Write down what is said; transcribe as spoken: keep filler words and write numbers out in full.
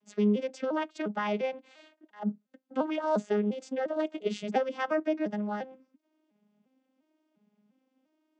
we needed to elect Joe Biden, um, but we also need to know that like the issues that we have are bigger than one.